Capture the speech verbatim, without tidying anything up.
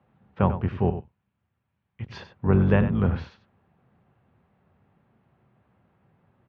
felt before. It's relentless.